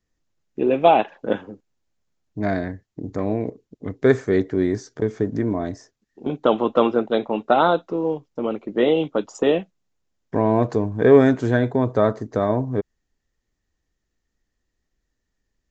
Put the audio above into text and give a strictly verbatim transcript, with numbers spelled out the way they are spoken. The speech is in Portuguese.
e levar. É, então, é perfeito isso, perfeito demais. Então, voltamos a entrar em contato semana que vem, pode ser? Pronto, eu entro já em contato e tal.